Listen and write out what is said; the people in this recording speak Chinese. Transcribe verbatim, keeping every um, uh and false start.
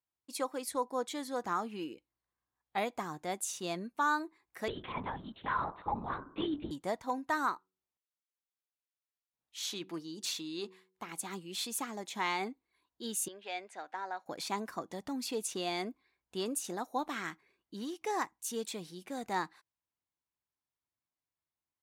就会错过这座岛屿，而岛的前方可以看到一条通往地底的通道。事不宜迟，大家于是下了船，一行人走到了火山口的洞穴前，点起了火把，一个接着一个的